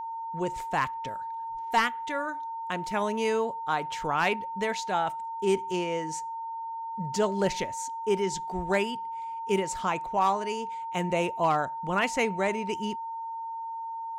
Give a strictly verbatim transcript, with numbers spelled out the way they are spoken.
with Factor. Factor, I'm telling you, I tried their stuff. It is delicious. It is great. It is high quality. And they are, when I say ready to eat,